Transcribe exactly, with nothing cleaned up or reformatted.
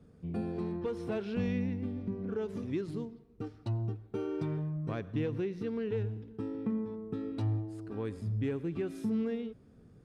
Пассажиров везут по белой земле сквозь белые сны.